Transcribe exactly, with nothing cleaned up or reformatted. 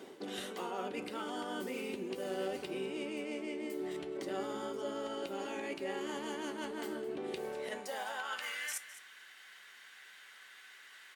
are becoming the kingdom of our God. And uh,